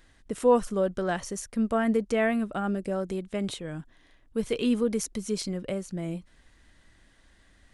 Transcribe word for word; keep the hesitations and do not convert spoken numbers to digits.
The fourth Lord Bellasis combined the daring of Armigell the adventurer with the evil disposition of Esme.